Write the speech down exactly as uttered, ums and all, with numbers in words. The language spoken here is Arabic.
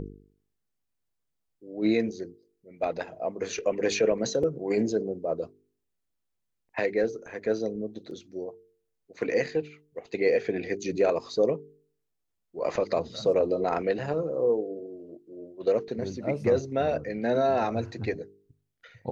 وينزل من بعدها امر امر شراء مثلا، وينزل من بعدها، هكذا هكذا لمده اسبوع. وفي الاخر رحت جاي قافل الهيدج دي على خساره، وقفلت على الخساره اللي انا عاملها، و- وضربت نفسي للأسف بالجزمه ان انا عملت كده.